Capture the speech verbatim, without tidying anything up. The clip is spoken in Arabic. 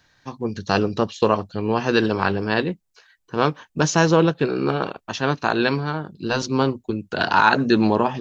كنت اتعلمتها بسرعة، كان واحد اللي معلمها لي. تمام، بس عايز اقول لك ان انا عشان اتعلمها لازما كنت اعدي بمراحل